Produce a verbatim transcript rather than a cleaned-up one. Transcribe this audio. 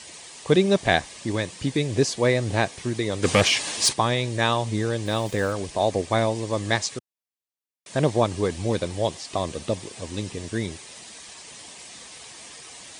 Quitting the path, he went peeping this way and that through the underbrush, spying now here and now there with all the wiles of a master and of one who had more than once donned a doublet of Lincoln green.